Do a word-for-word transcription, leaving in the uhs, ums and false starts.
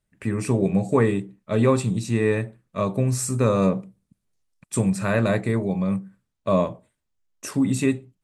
比如说我们会呃邀请一些呃公司的总裁来给我们呃出一些